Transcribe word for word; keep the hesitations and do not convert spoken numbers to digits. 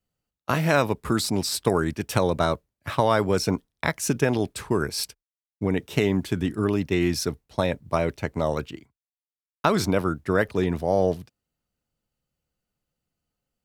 I have a personal story to tell about how I was an accidental tourist when it came to the early days of plant biotechnology. I was never directly involved